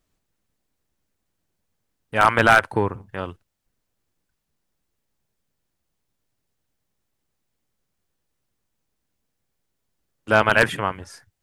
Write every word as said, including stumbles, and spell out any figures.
يا عم لاعب كورة يلا. لا ما لعبش مع ميسي.